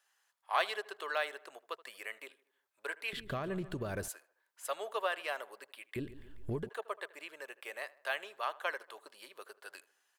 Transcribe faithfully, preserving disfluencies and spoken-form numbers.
ஆயிரத்து தொள்ளாயிரத்து முப்பத்தி இரண்டில் பிரிட்டிஷ் காலனித்துவ அரசு சமூக வாரியான ஒதுக்கீட்டில் ஒடுக்கப்பட்ட பிரிவினருக்கென தனி வாக்காளர் தொகுதியை வகுத்தது.